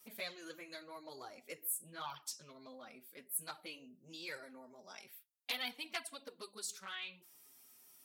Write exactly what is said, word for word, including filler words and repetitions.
family living their normal life. It's not a normal life. It's nothing near a normal life. And I think that's what the book was trying